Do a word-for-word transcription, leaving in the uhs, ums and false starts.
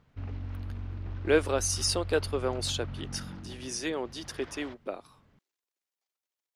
L'œuvre a six cent quatre-vingt-onze chapitres, divisés en dix traités ou parts.